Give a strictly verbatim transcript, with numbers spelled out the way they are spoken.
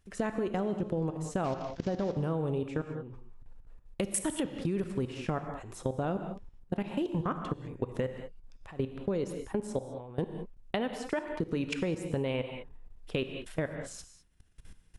exactly eligible myself, as I don't know any German. It's such a beautifully sharp pencil, though, that I hate not to write with it. Patty poised the pencil a moment, and abstractedly traced the name, Kate Ferris.